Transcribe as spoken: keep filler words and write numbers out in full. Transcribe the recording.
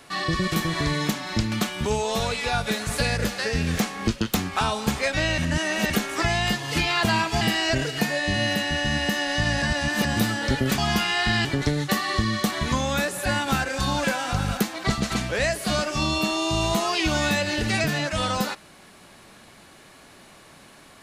Voy a vencerte, aunque me dé frente a la muerte. No es amargura, es orgullo el que me brota.